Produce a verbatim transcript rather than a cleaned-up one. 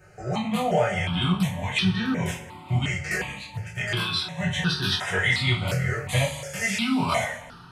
We know why you do what you do. We get it because we're just as crazy about your pet as you are.